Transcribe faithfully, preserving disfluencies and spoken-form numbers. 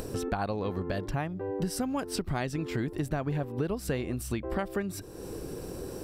this battle over bedtime? The somewhat surprising truth is that we have little say in sleep preference